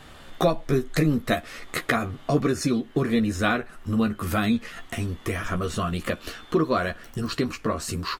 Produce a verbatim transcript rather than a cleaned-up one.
COP trinta, que cabe ao Brasil organizar no ano que vem em terra amazónica. Por agora, nos tempos próximos,